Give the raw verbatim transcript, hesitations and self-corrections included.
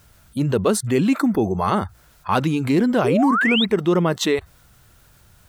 இந்த பஸ் டெல்லிக்கும் போகுமா? அது இங்க இருந்து ஐநூறு கிலோமீட்டர் தூரமாச்சே.